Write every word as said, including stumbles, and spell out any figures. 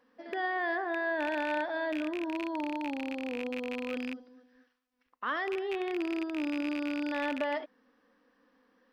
يتساءلون عن النبأ